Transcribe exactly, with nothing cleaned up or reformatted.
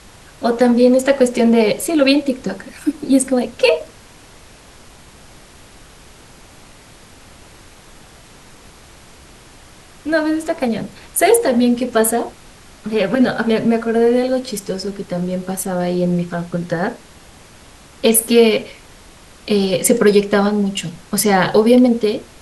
O también esta cuestión de, sí, lo vi en TikTok. Y es como, de, ¿qué? No, pues está cañón. ¿Sabes también qué pasa? Eh, bueno, me, me acordé de algo chistoso que también pasaba ahí en mi facultad. Es que eh, se proyectaban mucho. O sea, obviamente.